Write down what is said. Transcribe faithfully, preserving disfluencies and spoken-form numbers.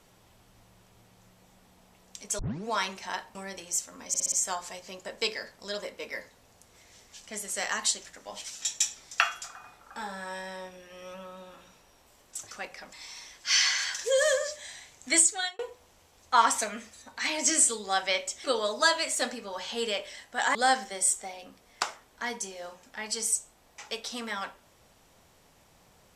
It's a wine cut. More of these for myself, I think, but bigger, a little bit bigger, because it's actually comfortable. Um, quite comfortable. This one, awesome. I just love it. People will love it, some people will hate it, but I love this thing. I do. I just, it came out